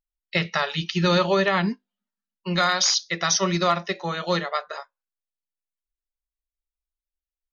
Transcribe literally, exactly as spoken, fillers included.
eta likido egoeran, gas eta solido arteko egoera bat da.